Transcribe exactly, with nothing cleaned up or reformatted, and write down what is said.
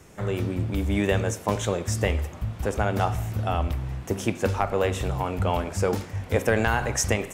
We, we view them as functionally extinct. There's not enough um, to keep the population ongoing. So if they're not extinct,